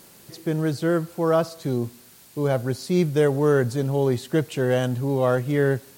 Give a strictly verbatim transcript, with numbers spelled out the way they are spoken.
It's been reserved for us to, who have received their words in Holy Scripture and who are here